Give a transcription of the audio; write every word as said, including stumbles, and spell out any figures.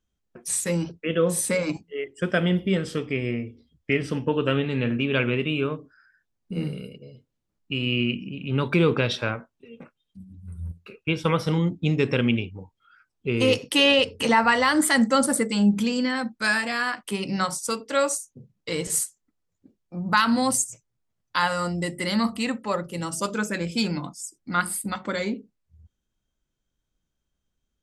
sí, Pero sí, eh, yo también pienso que, pienso un poco también en el libre albedrío, mm, eh, y, y no creo que haya, que- pienso más en un indeterminismo. Eh, que, que- que la balanza entonces se te inclina para que nosotros es, vamos a donde tenemos que ir porque nosotros elegimos. Más, más por ahí.